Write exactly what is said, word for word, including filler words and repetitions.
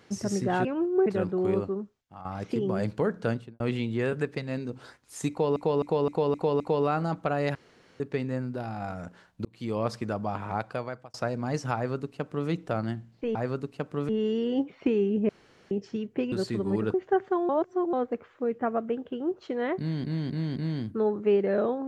muito se amigável, muito cuidadoso. Ah, que bom. É importante, né? Hoje em dia, dependendo, se colar, colar, colar, colar, colar, colar na praia, dependendo da, do quiosque, da barraca, vai passar mais raiva do que aproveitar, né? Sim. Raiva do que aproveitar. Sim, sim. E pegou tudo muito com estação rosa que foi, tava bem quente, né? Hum, hum, hum, hum. No verão.